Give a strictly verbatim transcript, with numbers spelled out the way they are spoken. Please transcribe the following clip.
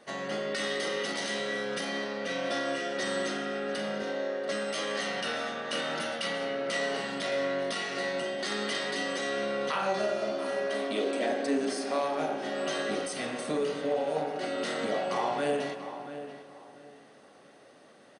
Cactus heart, your ten foot wall, your armored